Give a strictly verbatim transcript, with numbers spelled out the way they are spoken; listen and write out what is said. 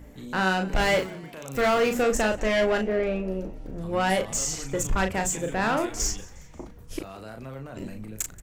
Um, but for all you folks out there wondering what this podcast is about,